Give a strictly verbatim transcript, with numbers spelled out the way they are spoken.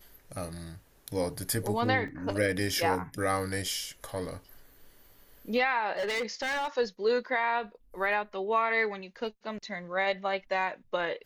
um, well, the typical well, reddish yeah. or brownish color. Yeah, they start off as blue crab right out the water. When you cook them, turn red like that. But